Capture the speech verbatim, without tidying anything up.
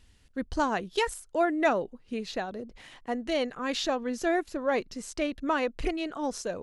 "Reply yes or no," he shouted, "and then I shall reserve the right to state my opinion also."